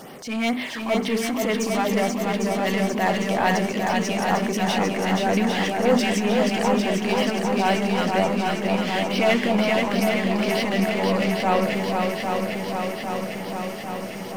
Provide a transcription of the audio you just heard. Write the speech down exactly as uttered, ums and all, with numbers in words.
हैं और जो सबसे अच्छी बात है आपको पहले बताया कि आज आज आपके साथ शेयर करने जा रही हूँ वो चीज़ ये है कि आप लोकेशन को लाइव यहाँ पे यहाँ पे शेयर करने हैं अपने लोकेशन को